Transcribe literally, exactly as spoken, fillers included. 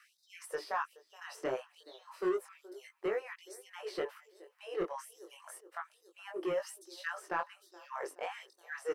Use the shopping Thursday. Foods Market. They're your destination for unbeatable savings, from premium gifts to show-stopping stores and your